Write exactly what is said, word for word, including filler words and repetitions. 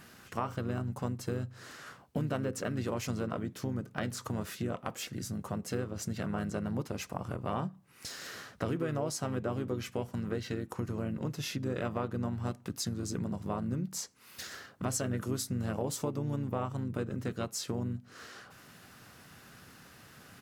Sprache lernen konnte und dann letztendlich auch schon sein Abitur mit eins Komma vier abschließen konnte, was nicht einmal in seiner Muttersprache war. Darüber hinaus haben wir darüber gesprochen, welche kulturellen Unterschiede er wahrgenommen hat, beziehungsweise immer noch wahrnimmt, was seine größten Herausforderungen waren bei der Integration